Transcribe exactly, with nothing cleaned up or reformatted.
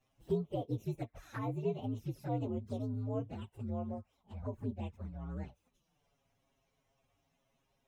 think that it's just a positive, and it's just showing that we're getting more back to normal and hopefully back to a normal life.